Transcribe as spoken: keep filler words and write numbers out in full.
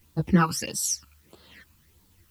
hypnosis.